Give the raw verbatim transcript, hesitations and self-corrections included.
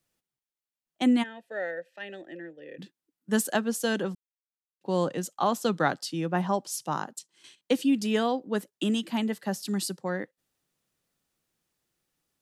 And now for our final interlude. This episode of Equal is also brought to you by HelpSpot. If you deal with any kind of customer support,